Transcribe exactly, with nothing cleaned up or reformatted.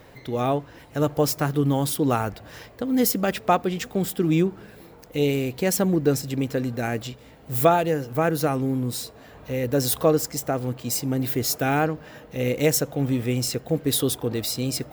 atual, ela possa estar do nosso lado. Então, nesse bate-papo, a gente construiu é, que essa mudança de mentalidade, várias, vários alunos é, das escolas que estavam aqui se manifestaram, é, essa convivência com pessoas com deficiência,